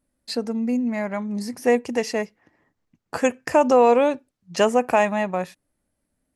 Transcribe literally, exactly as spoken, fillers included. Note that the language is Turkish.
Yaşadım bilmiyorum. Müzik zevki de şey kırka doğru caza kaymaya başladı.